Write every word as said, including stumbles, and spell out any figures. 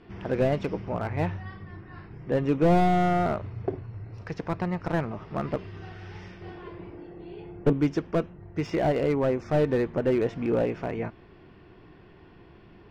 harganya cukup murah ya, dan juga kecepatannya keren loh, mantap. Lebih cepat P C I E Wi-Fi daripada U S B Wi-Fi ya.